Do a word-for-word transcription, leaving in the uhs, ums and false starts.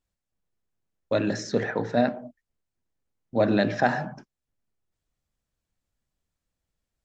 ولا السلحفاة ولا الفهد؟